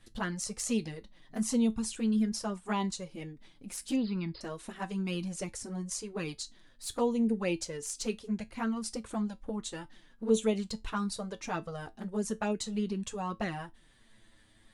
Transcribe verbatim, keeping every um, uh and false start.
His plan succeeded, and Signor Pastrini himself ran to him, excusing himself for having made His Excellency wait, scolding the waiters, taking the candlestick from the porter, who was ready to pounce on the traveller, and was about to lead him to Albert.